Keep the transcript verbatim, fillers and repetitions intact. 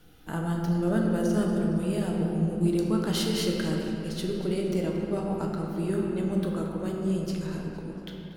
Abantu nibaba nibaza aha mirimo yaabo omu bwire bw'akasheshe kare ekirikureetera kubaho akavuyo n'emotoka kuba nyingi aha ruguuto